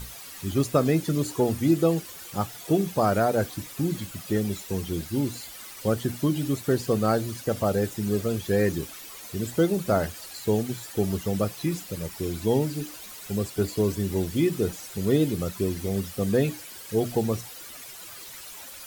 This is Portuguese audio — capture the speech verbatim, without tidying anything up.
E justamente nos convidam a comparar a atitude que temos com Jesus com a atitude dos personagens que aparecem no Evangelho e nos perguntar se somos como João Batista, Mateus onze, como as pessoas envolvidas com ele, Mateus onze também, ou como as